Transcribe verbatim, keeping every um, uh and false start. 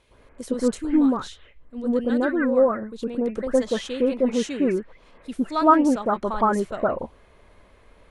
This was too much, and with another roar, which made the princess shake in her shoes, he flung himself upon his foe.